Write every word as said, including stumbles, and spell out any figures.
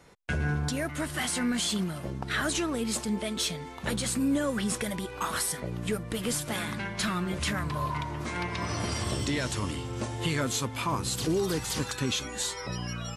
Dear Professor Mashimo, how's your latest invention? I just know he's gonna be awesome. Your biggest fan, Tommy Turnbull. Dear Tony, he has surpassed all expectations.